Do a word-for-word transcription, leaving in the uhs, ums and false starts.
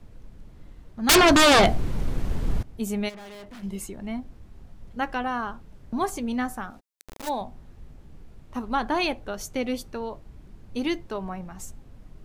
なのでいじめられたんですよね。だからもし皆さんも多分まあダイエットしてる人いると思います。